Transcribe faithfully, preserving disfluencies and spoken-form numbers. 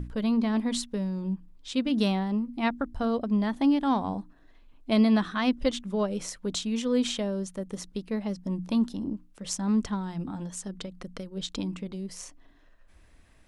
Putting down her spoon, she began, apropos of nothing at all, and in the high-pitched voice which usually shows that the speaker has been thinking for some time on the subject that they wish to introduce.